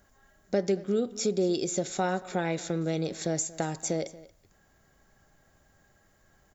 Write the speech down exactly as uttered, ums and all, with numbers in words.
But the group today is a far cry from when it first started.